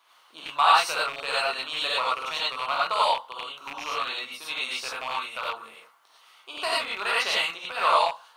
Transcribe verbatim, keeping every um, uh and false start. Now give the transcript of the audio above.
il Meister era del millequattrocentonovantotto, incluso nelle edizioni dei sermoni di Tauleo. In tempi più recenti, però,